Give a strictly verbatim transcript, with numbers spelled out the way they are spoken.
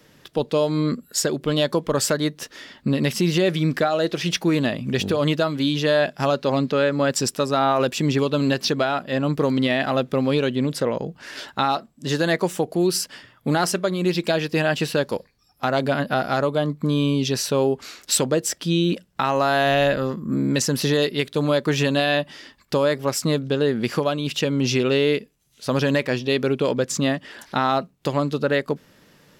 potom se úplně jako prosadit, nechci říct, že je výjimka, ale je trošičku jiný. Kdežto hmm. oni tam ví, že hele, tohle to je moje cesta za lepším životem, netřeba jenom pro mě, ale pro moji rodinu celou. A že ten jako fokus, u nás se pak někdy říká, že ty hráči jsou jako arogantní, že jsou sobecký, ale myslím si, že je k tomu jako žene to, jak vlastně byli vychovaní, v čem žili, samozřejmě ne každý, beru to obecně, a tohle to tady jako